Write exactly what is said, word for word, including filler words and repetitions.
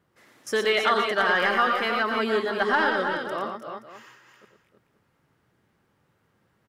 Så det är alltid det här, jaha okej, vem har julen det här rummet då?